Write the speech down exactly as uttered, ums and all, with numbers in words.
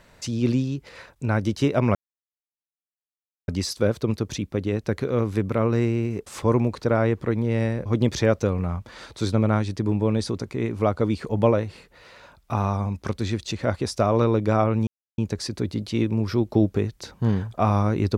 cílí na děti a mladistvé v tomto případě, tak vybrali formu, která je pro ně hodně přijatelná. Což znamená, že ty bonbony jsou taky v lákavých obalech a protože v Čechách je stále legální, tak si to děti můžou koupit hmm. a je to